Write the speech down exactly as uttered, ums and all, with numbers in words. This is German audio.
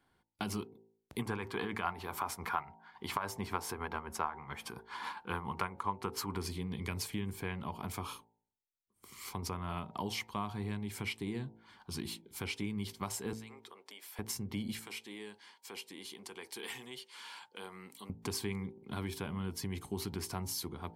also intellektuell gar nicht erfassen kann. Ich weiß nicht, was der mir damit sagen möchte. Ähm, und dann kommt dazu, dass ich ihn in ganz vielen Fällen auch einfach von seiner Aussprache her nicht verstehe. Also ich verstehe nicht, was er singt, und die Fetzen, die ich verstehe, verstehe ich intellektuell nicht. Und deswegen habe ich da immer eine ziemlich große Distanz zu gehabt.